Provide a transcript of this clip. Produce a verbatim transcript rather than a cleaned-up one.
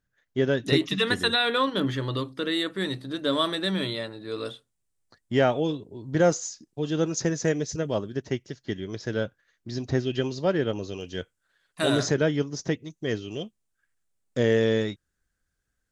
Ya da Ya İTÜ'de teklif geliyor. mesela öyle olmuyormuş ama doktorayı yapıyorsun İTÜ'de devam edemiyorsun yani diyorlar. Ya o o biraz hocaların seni sevmesine bağlı. Bir de teklif geliyor. Mesela bizim tez hocamız var ya, Ramazan Hoca. O Ha. mesela Yıldız Teknik mezunu. Ee,